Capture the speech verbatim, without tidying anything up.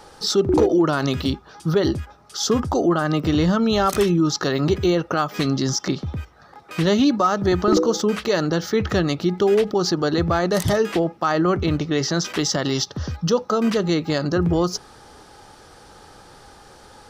Suit को उड़ाने की। वेल सूट को उड़ाने के लिए हम यहाँ पे यूज़ करेंगे एयरक्राफ्ट इंजन्स की। रही बात वेपन्स को सूट के अंदर फिट करने की, तो वो पॉसिबल है by the help of pilot integration specialist, जो कम जगह के अंदर बहुत